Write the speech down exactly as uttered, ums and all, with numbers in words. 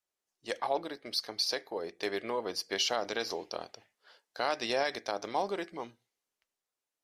Ja algoritms, kam sekoji, tevi ir novedis pie šāda rezultāta, kāda jēga tādam algoritmam?